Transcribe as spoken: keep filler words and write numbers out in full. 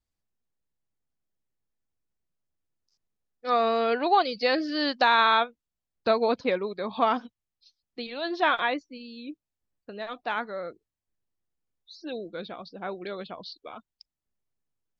呃，如果你今天是搭德国铁路的话，理论上 I C 可能要搭个四五个小时，还五六个小时吧。